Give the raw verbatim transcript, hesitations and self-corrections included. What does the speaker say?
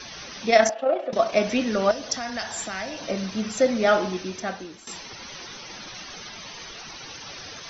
There are stories about Adrin Loi, Tan Lak Sai, and Vincent Liao in the database.